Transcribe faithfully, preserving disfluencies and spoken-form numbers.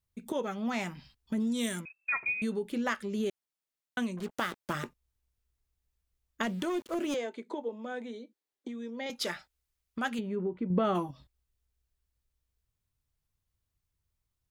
iko ba ngwen manyem yubu ki lak lie ngi gi pat pat adoj orie ki kobo magi iwi mecha magi yubu ki bao